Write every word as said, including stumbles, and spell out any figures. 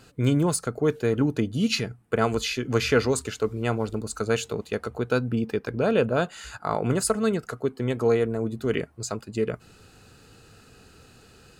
не нес какой-то лютой дичи, прям вот щ- вообще жесткий, чтобы меня можно было сказать, что вот я какой-то отбитый и так далее, да, а у меня все равно нет какой-то мега лояльной аудитории на самом-то деле.